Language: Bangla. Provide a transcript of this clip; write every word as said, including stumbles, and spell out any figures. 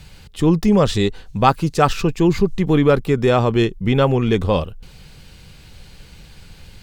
চলতি মাসে বাকি চারশো চৌষট্টি পরিবারকে দেয়া হবে বিনামূল্যে ঘর